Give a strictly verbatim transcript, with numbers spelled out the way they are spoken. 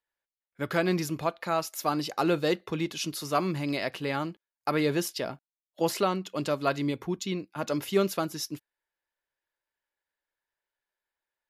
Wir können in diesem Podcast zwar nicht alle weltpolitischen Zusammenhänge erklären, aber ihr wisst ja, Russland unter Wladimir Putin hat am vierundzwanzigsten